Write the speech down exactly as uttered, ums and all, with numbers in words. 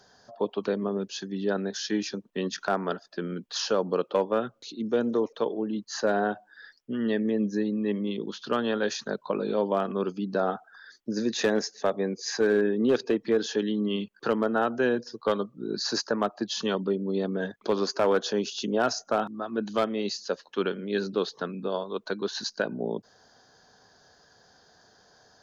bo tutaj mamy przewidzianych sześćdziesiąt pięć kamer, w tym trzy obrotowe i będą to ulice między innymi Ustronie Leśne, Kolejowa, Norwida, Zwycięstwa, więc nie w tej pierwszej linii promenady, tylko systematycznie obejmujemy pozostałe części miasta. Mamy dwa miejsca, w którym jest dostęp do, do tego systemu.